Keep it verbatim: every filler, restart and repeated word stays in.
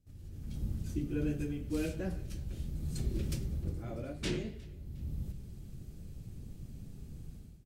Simplemente mi puerta, abro así.